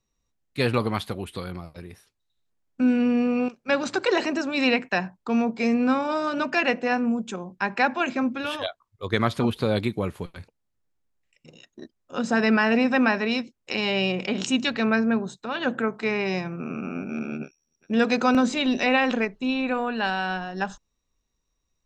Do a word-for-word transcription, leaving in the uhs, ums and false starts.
¿Qué es lo que más te gustó de Madrid? Mm, me gustó que la gente es muy directa, como que no, no caretean mucho. Acá, por O sea, ejemplo, lo que más te gustó de aquí, ¿cuál fue? o sea, de Madrid, de Madrid, eh, el sitio que más me gustó, yo creo que mm, lo que conocí era el Retiro, la, la